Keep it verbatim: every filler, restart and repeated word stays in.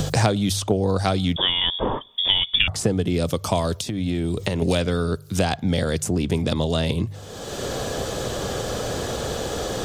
how you score, how you proximity of a car to you, and whether that merits leaving them a lane.